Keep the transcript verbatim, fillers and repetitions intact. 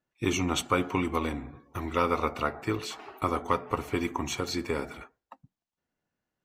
És un espai polivalent, amb grades retràctils, adequat per fer-hi concerts i teatre.